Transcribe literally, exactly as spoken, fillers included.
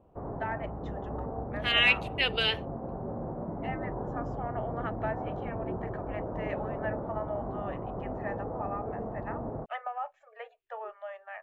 lanetli çocuk mesela. Ha, kitabı. Evet, sonra onu hatta J K Rowling de kabul etti. Oyunların falan oldu İngiltere'de falan mesela. Emma Watson bile gitti oyun oyunlarına.